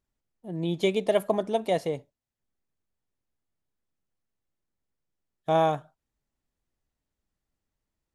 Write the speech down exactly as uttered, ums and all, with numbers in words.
नीचे की तरफ का मतलब कैसे? हाँ।